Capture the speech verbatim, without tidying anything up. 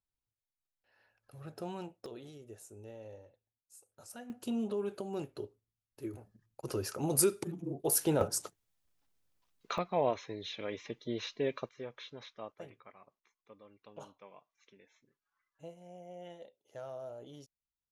ドルトムントいいですね。さ最近のドルトムントっていうことですか？もうずっとお好きなんですか？香川選手が移籍して活躍しだしたあたはい。りからずっとドルトムンあ、トが好きですね。ええ、いやー、いい。